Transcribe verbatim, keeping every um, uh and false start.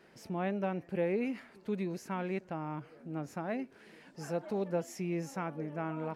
Smo en dan prej, tudi vsa leta nazaj, zato da si zadnji dan lahko